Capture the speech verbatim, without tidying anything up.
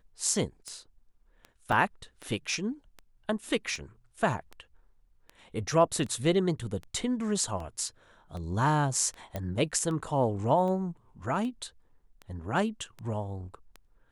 sense. Fact, fiction, and fiction, fact. It drops its venom into the tenderest hearts, alas, and makes them call wrong right, and right wrong.